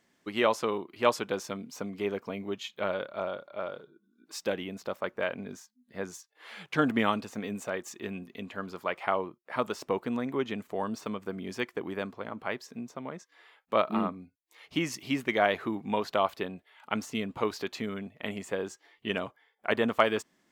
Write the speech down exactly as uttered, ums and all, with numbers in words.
he also he also does some some Gaelic language uh, uh, uh, study and stuff like that, and is has turned me on to some insights in in terms of like how how the spoken language informs some of the music that we then play on pipes in some ways. But mm. um, he's he's the guy who most often I'm seeing post a tune and he says, you know, identify this